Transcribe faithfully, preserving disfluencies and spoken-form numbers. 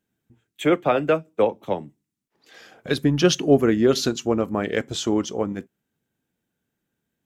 tour panda dot com. It's been just over a year since one of my episodes on the